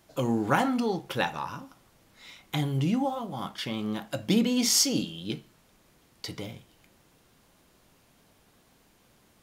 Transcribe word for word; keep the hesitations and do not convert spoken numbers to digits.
Randall Clever, and you are watching B B C Today.